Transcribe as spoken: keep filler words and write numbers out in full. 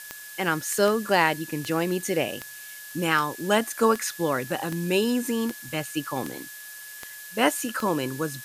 and I'm so glad you can join me today. Now, let's go explore the amazing Bessie Coleman. Bessie Coleman was